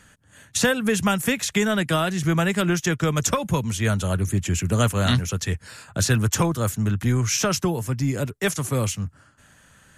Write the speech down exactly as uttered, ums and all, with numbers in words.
Selv hvis man fik skinnerne gratis, vil man ikke have lyst til at køre med tog på dem, siger han til Radio fireogtyve syv. Der refererer mm. han jo så til, at selve togdriften vil blive så stor, fordi at efterførselen